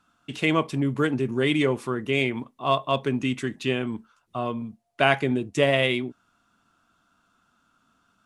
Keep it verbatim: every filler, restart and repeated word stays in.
he came up to New Britain, did radio for a game uh, up in Dietrich Gym um, back in the day.